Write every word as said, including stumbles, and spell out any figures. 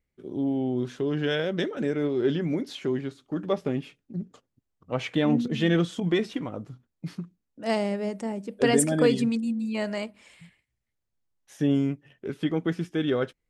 O shoujo é bem maneiro. Eu, eu li muitos shoujos, curto bastante. Eu acho que é um Uhum. gênero subestimado. É verdade. É bem Parece que coisa de maneirinho. menininha, né? Sim, ficam com esse estereótipo.